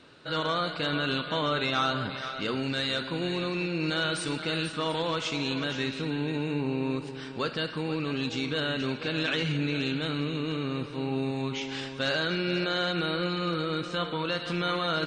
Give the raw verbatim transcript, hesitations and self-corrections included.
أدراك ما القارعة يوم يكون الناس كالفراش المبثوث وتكون الجبال كالعهن المنفوش فأما من ثقلت موازينه